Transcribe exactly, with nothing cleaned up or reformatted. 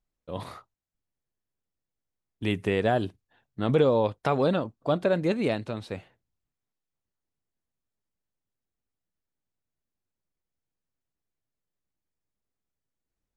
Oh, literal. No, pero está bueno. ¿Cuánto eran diez días entonces?